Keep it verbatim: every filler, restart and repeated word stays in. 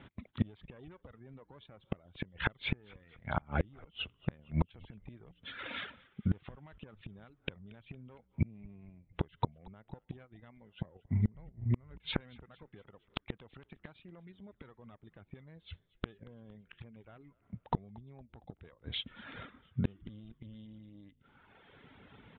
Y es que ha ido perdiendo cosas para asemejarse a iOS en muchos sentidos, de forma que al final termina siendo mmm, pues como una copia, digamos, o, no, no necesariamente una copia, pero que te ofrece casi lo mismo, pero con aplicaciones eh, en general como mínimo un poco peores. Y, y